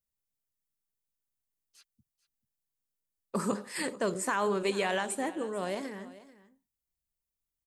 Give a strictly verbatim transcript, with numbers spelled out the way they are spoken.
Ủa, tuần sau mà bây giờ lo sếp luôn rồi á hả?